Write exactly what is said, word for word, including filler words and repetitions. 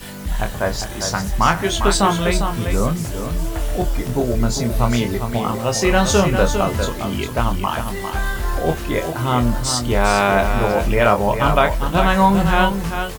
är präst i Sankt Markus församling i Lund och bor med sin familj på andra sidan sundet, alltså i Danmark. Och han ska då leda vår andakt denna gång här.